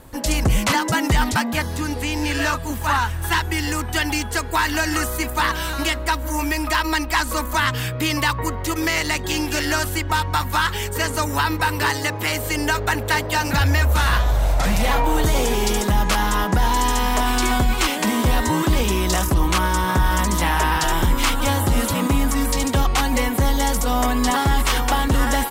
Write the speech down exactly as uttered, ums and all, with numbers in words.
Labandamba ketunzini lokufa sabiluto ndicho kwalo Lucifer ngekavume ngaman kazofa pinda kuthumela kingelosi babava sezohamba ngale pace nobantatya ngameva ndiyabulela baba ndiyabulela somandla yazizininzi izinto ondenzele zona